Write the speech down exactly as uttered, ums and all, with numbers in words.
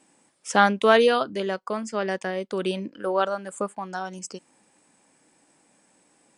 Santuario de la Consolata de Turín, lugar donde fue fundado el instituto.